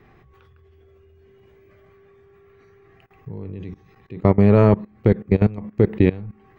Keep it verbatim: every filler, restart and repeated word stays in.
Oh ini di, di kamera backnya ngeback dia.